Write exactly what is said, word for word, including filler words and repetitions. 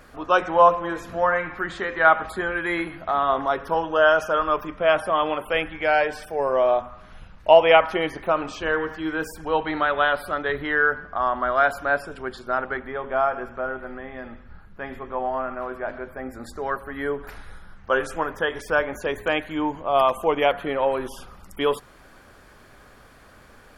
We'd like to welcome you this morning. Appreciate the opportunity. Um, I told Les, I don't know if he passed on, I want to thank you guys for uh, all the opportunities to come and share with you. This will be my last Sunday here, um, my last message, which is not a big deal. God is better than me, and things will go on. I know He's got good things in store for you. But I just want to take a second and say thank you uh, for the opportunity to always feel